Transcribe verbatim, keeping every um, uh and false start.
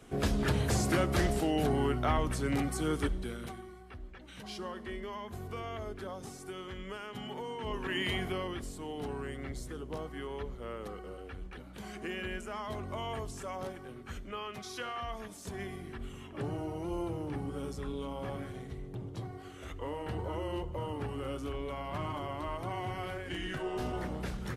Stepping forward out into the day, shrugging off the dust of memory, though it's soaring still above your head. It is out of sight and none shall see. Oh, there's a light. Oh, oh, oh, there's a light.